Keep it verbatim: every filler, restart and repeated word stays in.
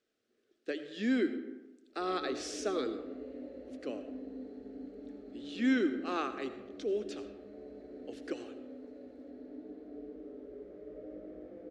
that you are a son of God. You are a daughter of God.